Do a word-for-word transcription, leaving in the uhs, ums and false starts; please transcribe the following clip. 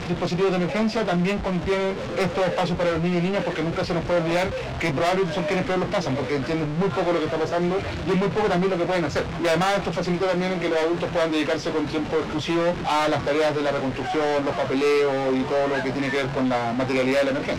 Dispositivos de emergencia también contienen estos espacios para los niños y niñas, porque nunca se nos puede olvidar que probablemente son quienes peor los pasan, porque entienden muy poco lo que está pasando y es muy poco también lo que pueden hacer. Y además esto facilita también en que los adultos puedan dedicarse con tiempo exclusivo a las tareas de la reconstrucción, los papeleos y todo lo que tiene que ver con la materialidad de la emergencia.